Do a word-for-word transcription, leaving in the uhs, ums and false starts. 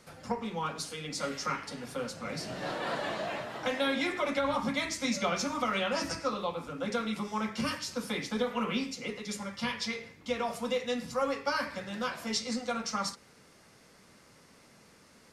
Probably why it was feeling so trapped in the first place. And now you've got to go up against these guys who are very unethical, a lot of them. They don't even want to catch the fish. They don't want to eat it. They just want to catch it, get off with it, and then throw it back. And then that fish isn't going to trust